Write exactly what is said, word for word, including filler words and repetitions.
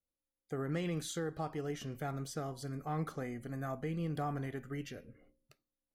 The remaining Serb population found themselves in an enclave in an Albanian-dominated region.